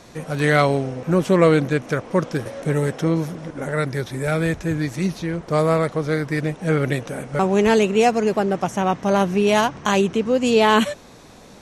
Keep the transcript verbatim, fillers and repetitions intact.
Ha llegado no solamente el transporte, pero esto, la grandiosidad de este edificio, todas las cosas que tiene, es bonita. Una buena alegría porque cuando pasabas por las vías, ahí te podías